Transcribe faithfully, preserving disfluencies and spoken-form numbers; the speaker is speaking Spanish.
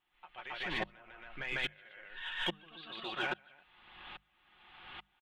Aparece Mayfair, punto segura.